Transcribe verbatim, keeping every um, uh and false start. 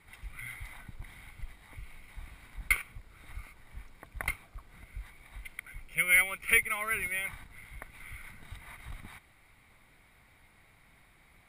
Can't believe I got one taken already, man.